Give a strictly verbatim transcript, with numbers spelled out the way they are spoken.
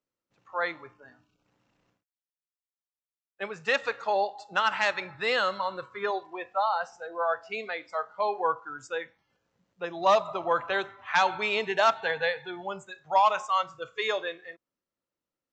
to pray with them. It was difficult not having them on the field with us. They were our teammates, our co-workers. They, they loved the work. They're how we ended up there. They're the ones that brought us onto the field. And, and